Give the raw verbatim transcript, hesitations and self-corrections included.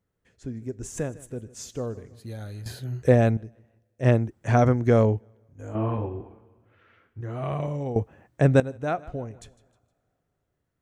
So you get the sense that it's starting. Yeah. Yes. And and have him go, no, no. And then at that point,